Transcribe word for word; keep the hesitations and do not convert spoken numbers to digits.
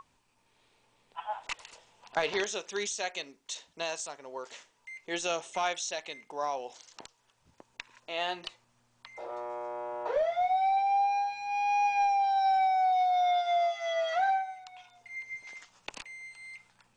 Alright, here's a three second... Nah, that's not going to work. Here's a five second growl. And...